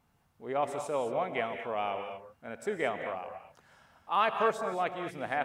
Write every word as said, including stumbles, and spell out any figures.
We also sell a one gallon per hour and a two gallon per hour. I personally like using the half